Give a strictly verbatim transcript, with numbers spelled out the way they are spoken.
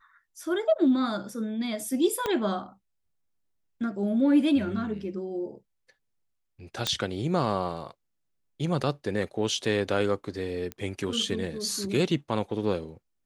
それでもまあ、そのね、過ぎ去れば、なんか思い出にはなるうん。けど、確かに今、今だってね、こうして大学で勉強そうそうしてね、そうそう。すげえ立派なことだよ。